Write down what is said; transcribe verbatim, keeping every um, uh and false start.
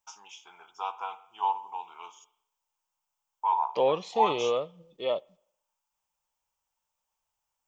mi işlenir? Zaten yorgun oluyoruz falan. Doğru söylüyor. Ya